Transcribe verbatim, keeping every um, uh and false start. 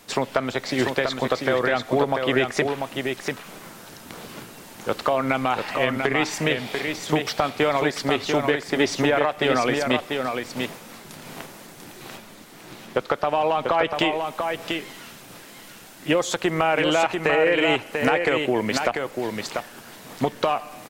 tämmöiseksi yhteiskuntateorian kulmakiviksi, kulmakiviksi, jotka on nämä jotka on empirismi, empirismi, substantionalismi, subjektivismi ja rationalismi, rationalismi jotka tavallaan jotka kaikki, tavallaan kaikki jossakin määrin jossakin lähtee eri näkökulmista. näkökulmista. Mutta